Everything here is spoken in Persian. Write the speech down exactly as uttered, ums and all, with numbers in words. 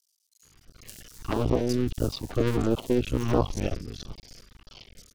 اما همون کسب و کار برای خودشون راه میاندازن.